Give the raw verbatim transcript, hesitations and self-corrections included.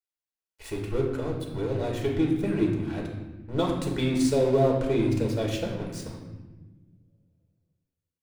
If it were God's will, I should be very glad not to be so well pleased as I show myself.